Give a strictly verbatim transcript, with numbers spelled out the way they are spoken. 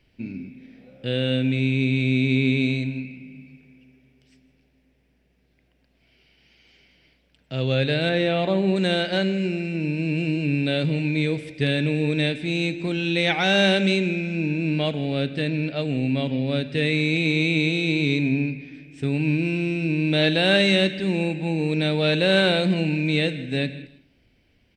آمين. أولا يرون أنهم يفتنون في كل عام مرة أو مرتين ثم لا يتوبون ولا هم يذكرون.